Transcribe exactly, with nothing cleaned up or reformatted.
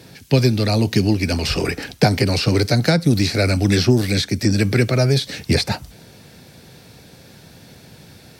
poden donar el que vulguin amb el sobre. Tanquen el sobre tancat i ho deixaran amb unes urnes que tindrem preparades i ja està.